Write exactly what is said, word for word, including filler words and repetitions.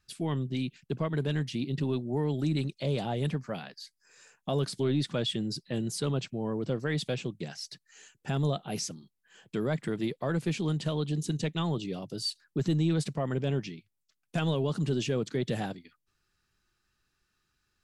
transform the Department of Energy into a world-leading A I enterprise? I'll explore these questions and so much more with our very special guest, Pamela Isom, Director of the Artificial Intelligence and Technology Office within the U S Department of Energy. Pamela, welcome to the show. It's great to have you.